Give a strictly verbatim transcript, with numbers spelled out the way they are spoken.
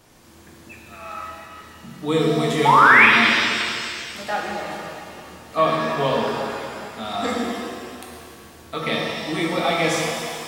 我也我也觉得。我打晕了。Oh well. Uh, okay. We, we I guess